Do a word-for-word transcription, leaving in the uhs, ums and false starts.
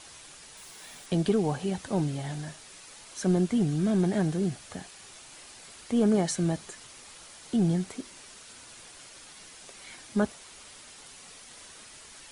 En gråhet omger henne, som en dimma men ändå inte. Det är mer som ett ingenting. Mat-